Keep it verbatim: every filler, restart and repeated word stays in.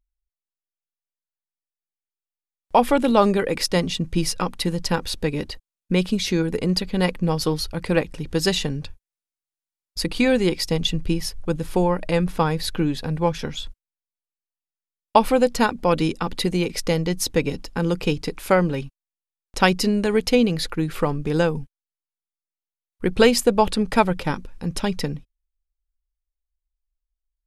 Offer the longer extension piece up to the tap spigot, making sure the interconnect nozzles are correctly positioned. Secure the extension piece with the four M five screws and washers. Offer the tap body up to the extended spigot and locate it firmly. Tighten the retaining screw from below. Replace the bottom cover cap and tighten.